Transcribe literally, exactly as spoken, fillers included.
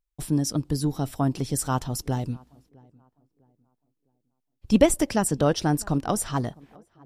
offenes und besucherfreundliches Rathaus bleiben. Die beste Klasse Deutschlands kommt aus Halle.